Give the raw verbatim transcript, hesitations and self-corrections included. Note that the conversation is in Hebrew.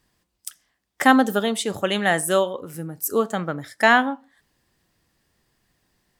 כמה דברים שיכולים לעזור ומצאו אותם במחקר.